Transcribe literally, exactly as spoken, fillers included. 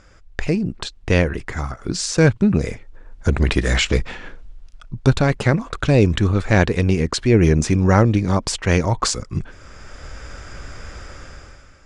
"Paint dairy cows, certainly," admitted Ashley, "but I cannot claim to have had any experience in rounding up stray oxen."